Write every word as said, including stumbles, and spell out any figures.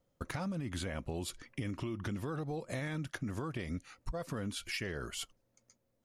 Common examples include convertible and converting preference shares.